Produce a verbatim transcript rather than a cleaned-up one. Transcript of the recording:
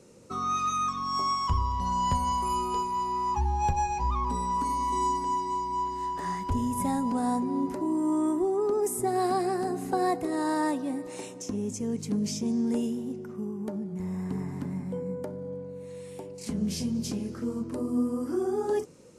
地藏王菩萨发大愿，解救众生离苦难，众生之苦不